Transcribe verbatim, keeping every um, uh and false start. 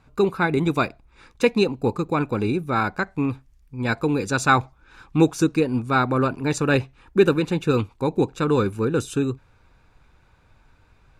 công khai đến như vậy, trách nhiệm của cơ quan quản lý và các nhà công nghệ ra sao? Mục sự kiện và bàn luận ngay sau đây. Biên tập viên Tranh Trường có cuộc trao đổi với luật sư